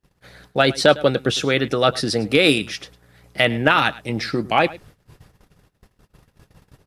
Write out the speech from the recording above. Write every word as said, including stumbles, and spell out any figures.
Lights up when the Persuaded Deluxe is engaged, and not in true bypass.